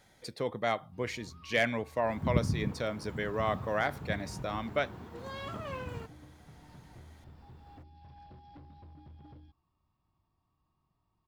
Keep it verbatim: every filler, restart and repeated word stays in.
to talk about Bush's general foreign policy in terms of Iraq or Afghanistan, but